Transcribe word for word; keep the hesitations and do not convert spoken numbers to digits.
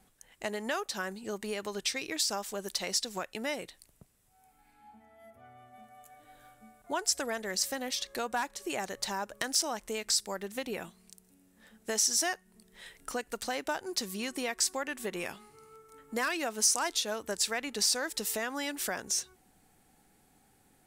and in no time you'll be able to treat yourself with a taste of what you made. Once the render is finished, go back to the Edit tab and select the exported video. This is it. Click the play button to view the exported video. Now you have a slideshow that's ready to serve to family and friends.